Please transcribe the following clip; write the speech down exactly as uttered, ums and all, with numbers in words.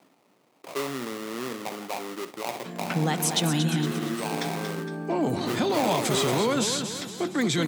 Let's join him. Oh, hello, Officer Lewis. What brings you